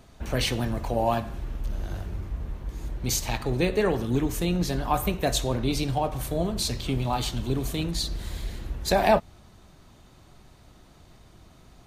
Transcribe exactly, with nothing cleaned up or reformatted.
pressure when required, um, missed tackle. They're, they're all the little things, and I think that's what it is in high performance, accumulation of little things. So our